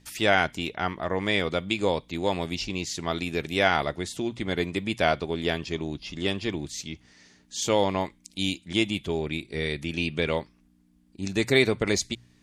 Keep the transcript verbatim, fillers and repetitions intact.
Fiati a Romeo da Bigotti, uomo vicinissimo al leader di ALA. Quest'ultimo era indebitato con gli Angelucci. Gli Angelucci sono i, gli editori eh, di Libero. Il decreto per le spie